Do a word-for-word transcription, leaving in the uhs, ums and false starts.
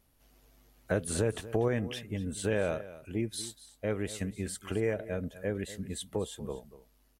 At that point in their lives, everything is clear and everything is possible.